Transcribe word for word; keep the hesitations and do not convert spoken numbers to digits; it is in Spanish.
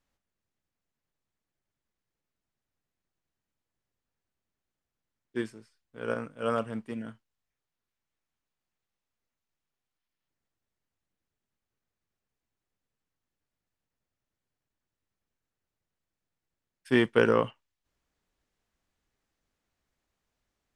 Dices, era, era en Argentina. Sí, pero